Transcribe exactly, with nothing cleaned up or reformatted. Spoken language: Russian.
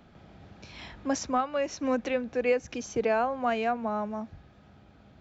мы с мамой смотрим турецкий сериал моя мама